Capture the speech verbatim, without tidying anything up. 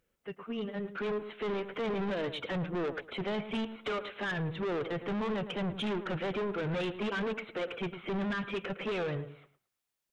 The Queen and Prince Philip then emerged and walked to their seats. Fans roared as the monarch and Duke of Edinburgh made the unexpected cinematic appearance.